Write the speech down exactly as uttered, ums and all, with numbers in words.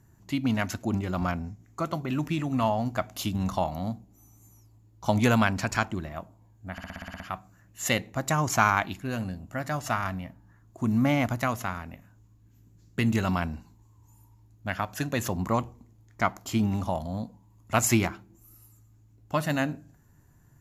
ที่มีนามสกุลเยอรมันก็ต้องเป็นลูกพี่ลูกน้องกับคิงของของเยอรมันชัดๆอยู่แล้วนะครับเสร็จพระเจ้าซาร์อีกเรื่องหนึ่งพระเจ้าซาร์เนี่ยคุณแม่พระเจ้าซาร์เนี่ยเป็นเยอรมันนะครับซึ่งไปสมรสกับคิงของรัสเซียเพราะฉะนั้น